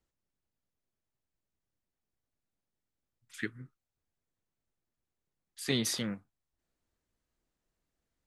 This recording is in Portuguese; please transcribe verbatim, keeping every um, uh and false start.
Filme. Sim, sim.